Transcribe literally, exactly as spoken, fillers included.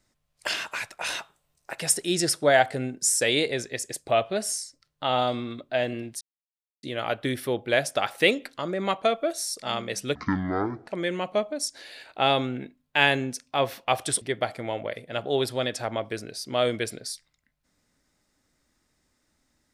I, I guess the easiest way I can say it is, is, is purpose. Um, and, you know, I do feel blessed that I think I'm in my purpose. Um, it's looking like I'm in my purpose. Um, and I've, I've just give back in one way. And I've always wanted to have my business, my own business.